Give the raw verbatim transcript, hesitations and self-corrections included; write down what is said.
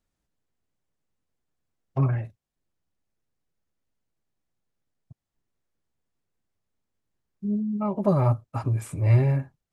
はい。そんなことがあったんですね。